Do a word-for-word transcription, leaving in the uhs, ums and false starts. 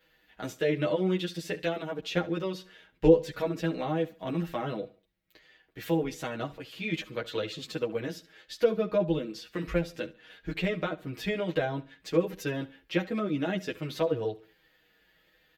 and stayed not only just to sit down and have a chat with us, but to commentate live on the final. Before we sign off, a huge congratulations to the winners, Stoke Goblins from Preston, who came back from two nil down to overturn Giacomo United from Solihull.